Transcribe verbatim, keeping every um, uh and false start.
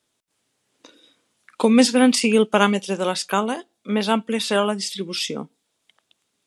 Com més gran sigui el paràmetre de l'escala, més àmplia serà la distribució.